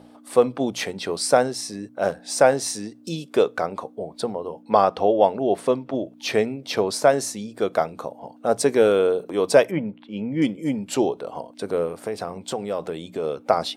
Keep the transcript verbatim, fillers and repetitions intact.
分布全球三十呃三十一个港口哦，这么多码头网络分布全球三十一个港口哈、哦。那这个有在运营运运作的哈、哦，这个非常重要的一个大型